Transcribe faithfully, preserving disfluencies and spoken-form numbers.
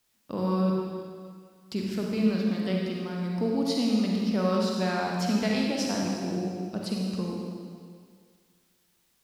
Og de forbindes med rigtig mange gode ting, men de kan også være ting, der ikke er særlig gode at tænke på.